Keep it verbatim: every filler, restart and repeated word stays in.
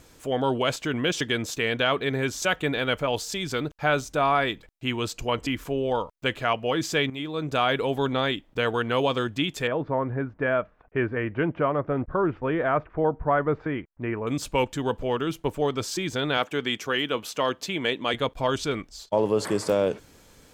Former Western Michigan standout in his second N F L season has died. He was twenty-four. The Cowboys say Nealon died overnight. There were no other details on his death. His agent, Jonathan Persley, asked for privacy. Nealon spoke to reporters before the season after the trade of star teammate Micah Parsons. All of us get sad.